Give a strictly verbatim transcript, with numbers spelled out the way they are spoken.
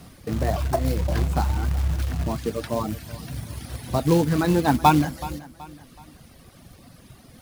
เป็นแบบให้นักศึกษามอศิลปากรวาดรูปใช่ไหมด้วยการปั้นนะ